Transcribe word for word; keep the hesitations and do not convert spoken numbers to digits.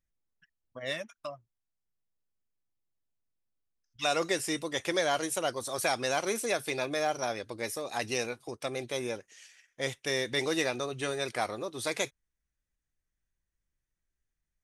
Bueno, claro que sí, porque es que me da risa la cosa. O sea, me da risa y al final me da rabia, porque eso ayer, justamente ayer, este, vengo llegando yo en el carro, ¿no? Tú sabes que